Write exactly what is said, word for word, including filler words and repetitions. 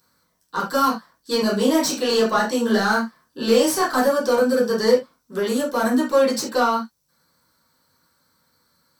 அக்கா, எங்க மீனாட்சி கிளிய பாத்தீங்களா? லேசா கதவு திறந்திருந்தது, வெளியே பறந்து போயிடுச்சுக்கா.